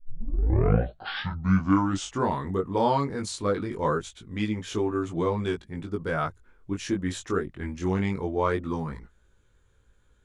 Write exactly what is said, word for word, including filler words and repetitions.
Should be very strong, but long and slightly arched, meeting shoulders well knit into the back, which should be straight and joining a wide loin.